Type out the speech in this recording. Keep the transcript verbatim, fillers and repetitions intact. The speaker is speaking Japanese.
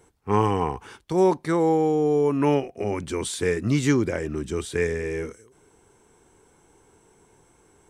ああ、東京の女性、にじゅう代の女性